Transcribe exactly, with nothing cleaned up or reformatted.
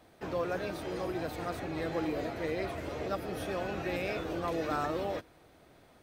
El dólar es una obligación asumida en bolívares, que es una función de un abogado.